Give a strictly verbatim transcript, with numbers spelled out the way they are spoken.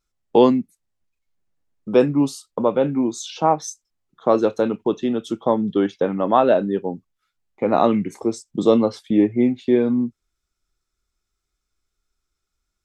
Und wenn du es, aber wenn du es schaffst, quasi auf deine Proteine zu kommen durch deine normale Ernährung, keine Ahnung, du frisst besonders viel Hähnchen,